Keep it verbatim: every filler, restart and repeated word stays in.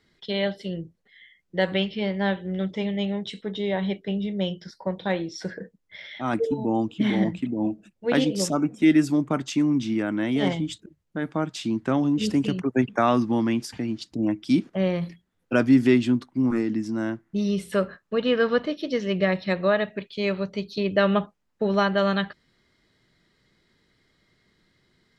Que, assim, ainda bem que na- não tenho nenhum tipo de arrependimentos quanto a isso. Ah, que bom, que bom, que bom. A gente Murilo, sabe que eles vão partir um dia, né? E a é, gente também vai partir. Então a gente sim, tem que sim, aproveitar os momentos que a gente tem aqui é, para viver junto com eles, né? isso. Murilo, eu vou ter que desligar aqui agora, porque eu vou ter que dar uma pulada lá na